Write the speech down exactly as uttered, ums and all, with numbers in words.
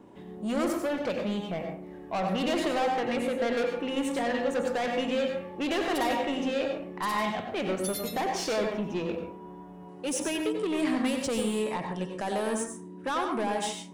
Useful technique है। और video शुरुआत करने से पहले प्लीज चैनल को सब्सक्राइब कीजिए, वीडियो को लाइक कीजिए एंड अपने दोस्तों के साथ शेयर कीजिए। इस पेंटिंग के लिए हमें चाहिए एक्रिलिक कलर्स, ब्राउन ब्रश,